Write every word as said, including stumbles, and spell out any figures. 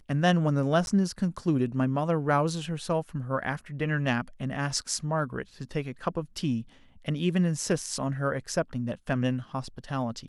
And then when the lesson is concluded, my mother rouses herself from her after-dinner nap and asks Margaret to take a cup of tea, and even insists on her accepting that feminine hospitality.